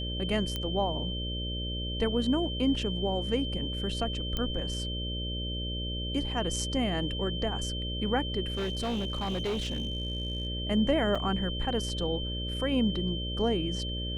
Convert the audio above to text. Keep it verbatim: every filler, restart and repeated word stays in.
against the wall. There was no inch of wall vacant for such a purpose. It had a stand or desk erected for its own accommodation, and there on her pedestal, framed and glazed,